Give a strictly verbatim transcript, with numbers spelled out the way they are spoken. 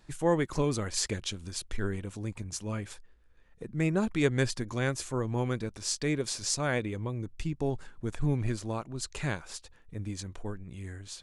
Before we close our sketch of this period of Lincoln's life, it may not be amiss to glance for a moment at the state of society among the people with whom his lot was cast in these important years.